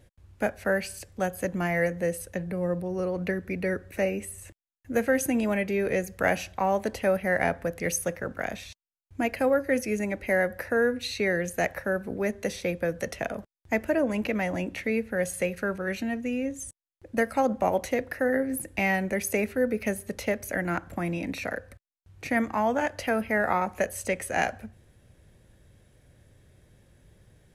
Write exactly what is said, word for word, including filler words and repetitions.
But first, let's admire this adorable little derpy derp face. The first thing you want to do is brush all the tow hair up with your slicker brush. My coworker is using a pair of curved shears that curve with the shape of the toe. I put a link in my link tree for a safer version of these. They're called ball tip curves, and they're safer because the tips are not pointy and sharp. Trim all that toe hair off that sticks up.